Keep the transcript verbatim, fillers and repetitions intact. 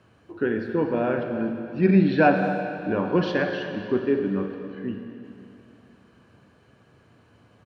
pour que les sauvages ne dirigeassent leurs recherches du côté de notre puits.